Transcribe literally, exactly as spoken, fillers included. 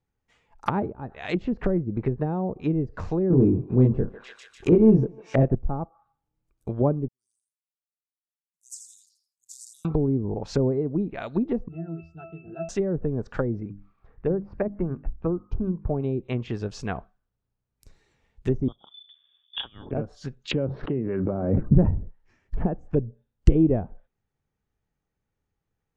I, I it's just crazy because now it is clearly winter. It is at the top one degree. Unbelievable. So it, we uh, we just narrowly snuck in there. That's the other thing that's crazy. They're expecting thirteen point eight inches of snow. This is, that's just, just skated by. That, that's the data.